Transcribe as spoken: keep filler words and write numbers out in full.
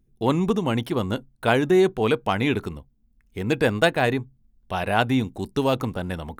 ഒൻപത് മണിക്ക് വന്ന് കഴുതയെപ്പോലെ പണിയെടുക്കുന്നു, എന്നിട്ടെന്താ കാര്യം? പരാതിയും കുത്തുവാക്കും തന്നെ നമുക്ക്.